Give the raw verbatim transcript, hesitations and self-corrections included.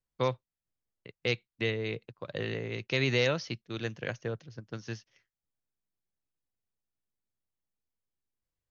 oh, eh, de, eh, qué videos y tú le entregaste otros. Entonces,